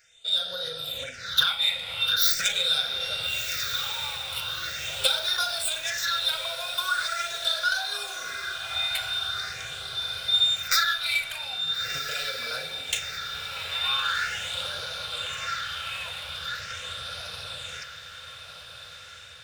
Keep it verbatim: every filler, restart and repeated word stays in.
Yang boleh menjamin kestabilan. Tapi Barisan Nasional yang mengunggul orang negara Melayu. Kerana itu budaya Melayu.